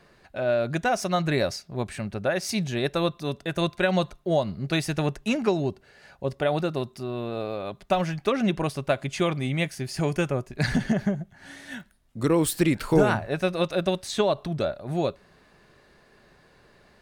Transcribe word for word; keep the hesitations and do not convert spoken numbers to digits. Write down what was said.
джи ти эй San Andreas, в общем-то, да, си джей, это вот, вот, это вот прям вот он, ну, то есть это вот Инглвуд, вот прям вот это вот, э, там же тоже не просто так, и черный, и мекс, и все вот это вот. Grove Street, Home. Да, это вот, это вот все оттуда, вот.